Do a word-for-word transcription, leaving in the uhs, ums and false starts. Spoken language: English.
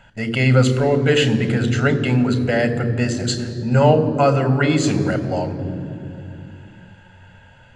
They gave us prohibition because drinking was bad for business. No other reason, Reblong.